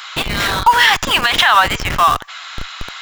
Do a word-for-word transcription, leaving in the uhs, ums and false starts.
Oh, I think you mentioned about this before.